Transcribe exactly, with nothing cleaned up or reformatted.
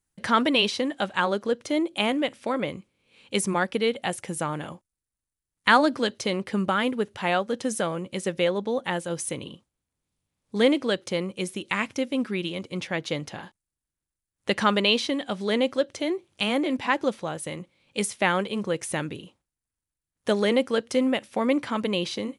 The combination of alogliptin and metformin is marketed as Kazano. Alogliptin combined with pioglitazone is available as Ocini. Linagliptin is the active ingredient in Tradjenta. The combination of linagliptin and empagliflozin is found in Glixembi. The linagliptin-metformin combination